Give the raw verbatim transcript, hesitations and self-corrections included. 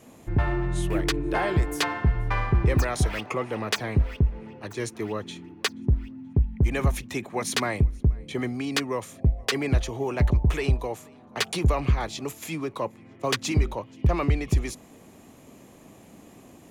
Swag, dial it. Them rats them clock them at time. I just they watch. You never fit take what's mine. She me meanie rough. Aiming at your hole like I'm playing golf. I give them hard, she no feel wake up. Foul Jimmy call. Time a minute T V.